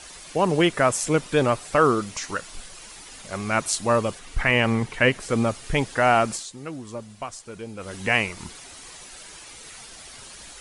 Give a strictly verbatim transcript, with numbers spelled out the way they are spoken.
One week I slipped in a third trip. And that's where the pancakes and the pink-eyed snoozer busted into the game.